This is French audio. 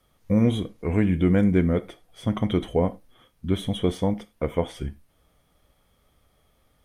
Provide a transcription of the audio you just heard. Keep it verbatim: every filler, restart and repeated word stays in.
onze rue du Domaine des Mottes, cinquante-trois, deux cent soixante à Forcé